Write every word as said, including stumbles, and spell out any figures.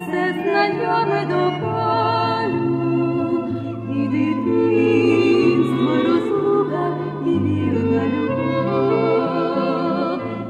se знайоме до болю, і дитинство, розлука, і вірна любов.